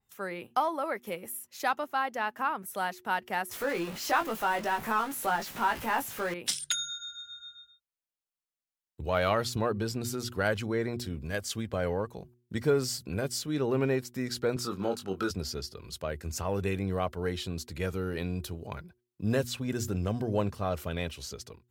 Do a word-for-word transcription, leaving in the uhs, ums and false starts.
free, all lowercase. Shopify.com slash podcast free. Shopify.com slash podcast free. Why are smart businesses graduating to NetSuite by Oracle? Because NetSuite eliminates the expense of multiple business systems by consolidating your operations together into one. NetSuite is the number one cloud financial system,